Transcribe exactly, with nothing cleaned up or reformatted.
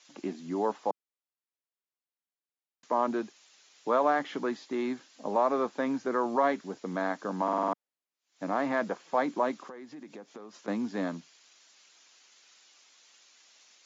is your fault. Responded, well, actually, Steve, a lot of the things that are right with the Mac are mine, and I had to fight like crazy to get those things in.